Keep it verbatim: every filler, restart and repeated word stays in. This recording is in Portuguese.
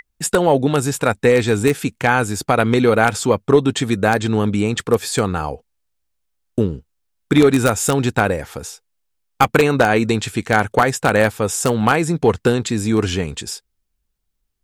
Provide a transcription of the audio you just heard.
Estão algumas estratégias eficazes para melhorar sua produtividade no ambiente profissional. um. Priorização de tarefas. Aprenda a identificar quais tarefas são mais importantes e urgentes.